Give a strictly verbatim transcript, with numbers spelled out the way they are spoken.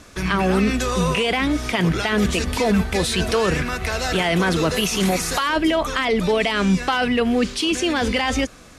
A un gran cantante, compositor y además guapísimo, Pablo Alborán. Pablo, muchísimas gracias.